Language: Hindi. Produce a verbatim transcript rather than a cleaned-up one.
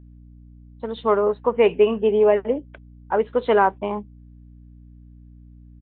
चलो छोड़ो, उसको फेंक देंगे गिरी वाली। अब इसको चलाते हैं।